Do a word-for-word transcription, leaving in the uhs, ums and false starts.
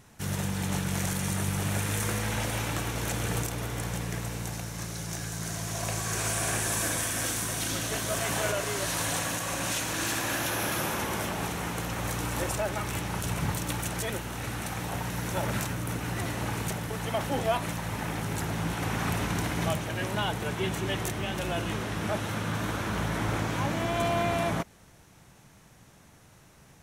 Esta es la ultima fuga. No, ce n'è un'altra, dieci metri prima dell'arrivo.